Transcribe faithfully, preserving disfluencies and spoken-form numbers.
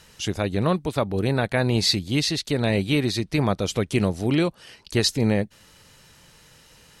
Ιθαγενών που θα μπορεί να κάνει εισηγήσεις και να εγείρει ζητήματα στο Κοινοβούλιο και στην